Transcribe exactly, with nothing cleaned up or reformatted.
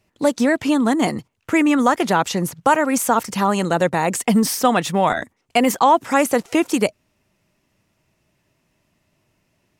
Like European linen, premium luggage options, buttery soft Italian leather bags, and so much more. And is all priced at fifty to